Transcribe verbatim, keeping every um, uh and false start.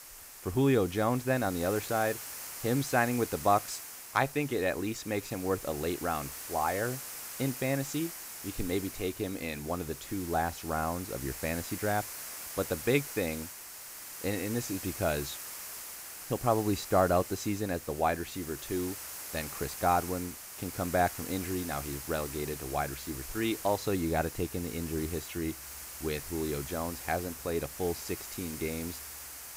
For Julio Jones then on the other side, him signing with the Bucs, I think it at least makes him worth a late round flyer in fantasy. You can maybe take him in one of the two last rounds of your fantasy draft. But the big thing, and, and this is because he'll probably start out the season as the wide receiver two. Then Chris Godwin can come back from injury. Now he's relegated to wide receiver three. Also, you got to take in the injury history with Julio Jones. Hasn't played a full sixteen games